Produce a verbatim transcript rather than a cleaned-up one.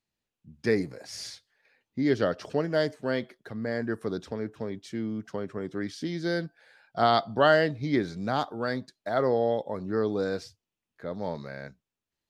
Davis. He is our twenty-ninth ranked commander for the twenty twenty-two twenty twenty-three season. Uh, Brian, he is not ranked at all on your list. Come on, man.